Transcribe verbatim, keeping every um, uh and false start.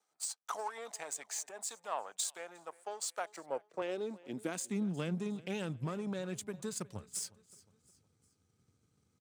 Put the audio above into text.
Corient has extensive knowledge spanning the full spectrum of planning, investing, lending, and money management disciplines.